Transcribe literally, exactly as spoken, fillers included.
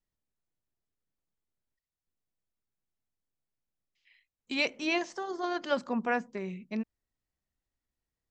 ¿Y, y estos dónde te los compraste? ¿En